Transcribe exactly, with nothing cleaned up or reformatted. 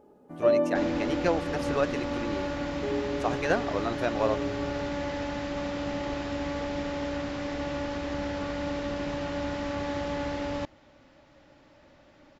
الكترونكس يعني ميكانيكا وفي نفس الوقت الكترونيات، صح كده ولا انا فاهم غلط؟